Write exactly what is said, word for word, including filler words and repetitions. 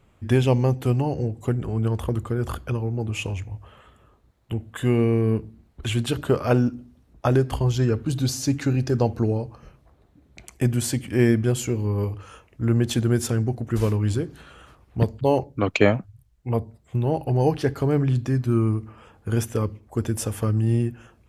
Déjà maintenant, on, conna- on est en train de connaître énormément de changements. Donc, euh, je vais dire qu'à l- à l'étranger, il y a plus de sécurité d'emploi et, de sécu- et bien sûr, euh, le métier de médecin est beaucoup plus valorisé. Maintenant, Ok. Maintenant, au Maroc, il y a quand même l'idée de rester à côté de sa famille,